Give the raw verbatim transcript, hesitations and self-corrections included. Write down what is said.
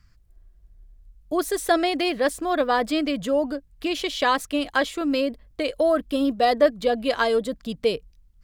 उस समें दे रसमो रवाजें दे जोग, किश शासकें अश्वमेध ते होर केईं वैदक यज्ञ आयोजत कीते।